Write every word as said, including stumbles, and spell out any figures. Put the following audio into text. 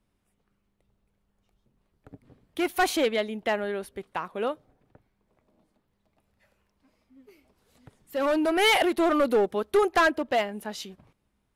Che facevi all'interno dello spettacolo? Secondo me ritorno dopo, tu intanto pensaci.